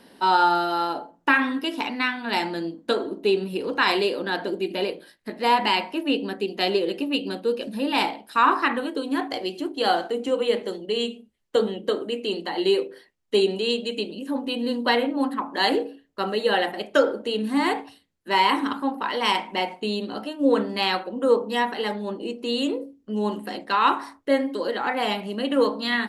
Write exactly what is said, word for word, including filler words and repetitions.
ờ, tăng cái khả năng là mình tự tìm hiểu tài liệu là tự tìm tài liệu. Thật ra bà, cái việc mà tìm tài liệu là cái việc mà tôi cảm thấy là khó khăn đối với tôi nhất, tại vì trước giờ tôi chưa bao giờ từng đi từng tự đi tìm tài liệu, tìm đi đi tìm những thông tin liên quan đến môn học đấy. Còn bây giờ là phải tự tìm hết, và họ không phải là bà tìm ở cái nguồn nào cũng được nha, phải là nguồn uy tín, nguồn phải có tên tuổi rõ ràng thì mới được nha.